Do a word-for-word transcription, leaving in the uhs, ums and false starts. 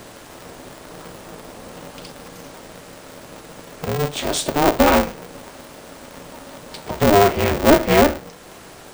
And we're just about done. Do our hand grip here.